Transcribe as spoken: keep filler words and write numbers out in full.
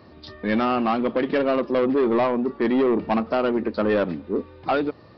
ஏன்னா நாங்க படிக்கிற காலத்துல வந்து இதெல்லாம் வந்து பெரிய ஒரு பணக்கார வீட்டு கலையா இருந்தது. அதுக்கு